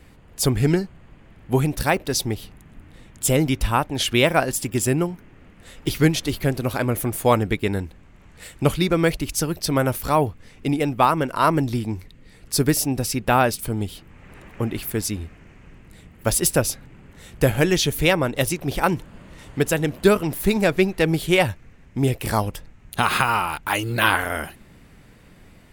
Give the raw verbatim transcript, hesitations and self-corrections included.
Zum Himmel? Wohin treibt es mich? Zählen die Taten schwerer als die Gesinnung? Ich wünschte, ich könnte noch einmal von vorne beginnen. Noch lieber möchte ich zurück zu meiner Frau, in ihren warmen Armen liegen, zu wissen, dass sie da ist für mich und ich für sie. Was ist das? Der höllische Fährmann, er sieht mich an. Mit seinem dürren Finger winkt er mich her. Mir graut. Haha, ein Narr.